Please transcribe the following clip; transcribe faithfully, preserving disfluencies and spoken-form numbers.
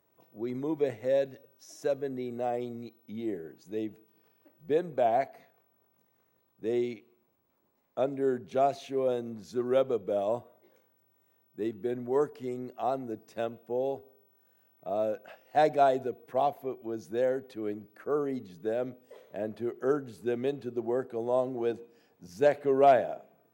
we move ahead seventy-nine years. They've been back. They, under Joshua and Zerubbabel, they've been working on the temple. Uh, Haggai the prophet was there to encourage them and to urge them into the work along with Zechariah.